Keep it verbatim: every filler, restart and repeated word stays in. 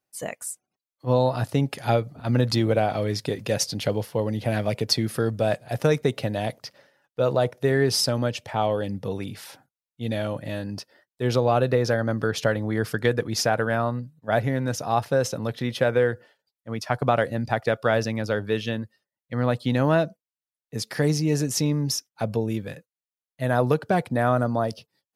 six. Well, I think I, I'm going to do what I always get guests in trouble for when you kind of have like a twofer, but I feel like they connect. But like there is so much power in belief, you know, and there's a lot of days I remember starting We Are For Good that we sat around right here in this office and looked at each other and we talk about our Impact Uprising as our vision. And we're like, you know what? As crazy as it seems, I believe it. And I look back now and I'm like,